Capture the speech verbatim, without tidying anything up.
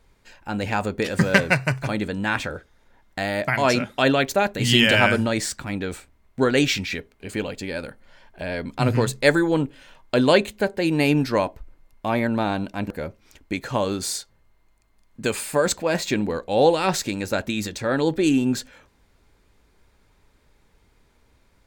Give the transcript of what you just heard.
and they have a bit of a kind of a natter. Uh, I I liked that. They seem yeah. to have a nice kind of relationship, if you like, together. Um, and mm-hmm. of course, everyone. I liked that they name drop Iron Man and Captain, because the first question we're all asking is that these eternal beings